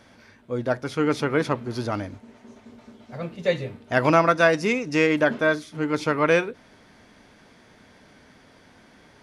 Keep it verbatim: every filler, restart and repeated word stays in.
ওই ডাক্তার সৈকত সরকারই সব কিছু জানেন। এখন কি চাইছেন? এখন আমরা চাইছি যে এই ডাক্তার সৈকত সরকারের